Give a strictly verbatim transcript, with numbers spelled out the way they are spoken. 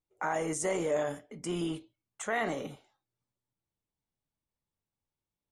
Isaiah D. Traney.